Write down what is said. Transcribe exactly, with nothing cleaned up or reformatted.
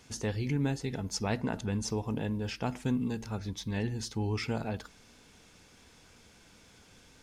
ist der regelmäßig am zweiten Adventswochenende stattfindende traditionell historische Alt